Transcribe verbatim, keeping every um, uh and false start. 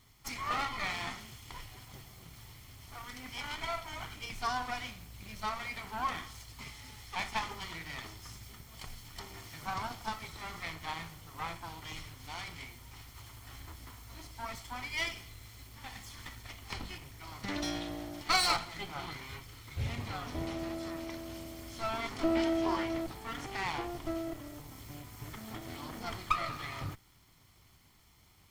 Okay. He's already, he's already divorced. That's how late it is. If our old puppy program dies at the ripe old age of ninety, this boy's twenty-eight. That's right. Ah! So if the midpoint of the first half of the old puppy program